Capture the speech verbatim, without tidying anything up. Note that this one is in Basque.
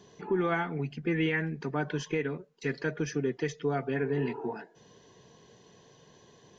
Artikulua Wikipedian topatuz gero, txertatu zure testua behar den lekuan.